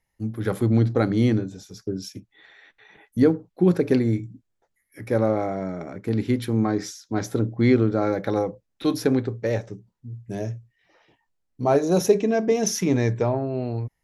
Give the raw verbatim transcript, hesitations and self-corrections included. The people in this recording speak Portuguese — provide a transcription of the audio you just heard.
Já fui muito para Minas, essas coisas assim. E eu curto aquele, aquela, aquele ritmo mais, mais tranquilo, da- aquela, tudo ser muito perto, né? Mas eu sei que não é bem assim, né? Então,